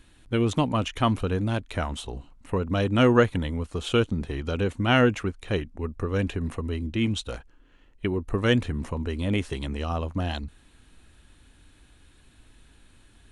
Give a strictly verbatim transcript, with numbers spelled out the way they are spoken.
There was not much comfort in that counsel, for it made no reckoning with the certainty that if marriage with Kate would prevent him from being Deemster, it would prevent him from being anything in the Isle of Man.